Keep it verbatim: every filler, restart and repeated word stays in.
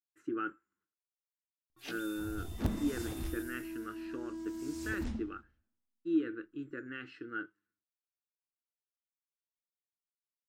Festival, uh, Kiev International Short Film Festival, Kiev International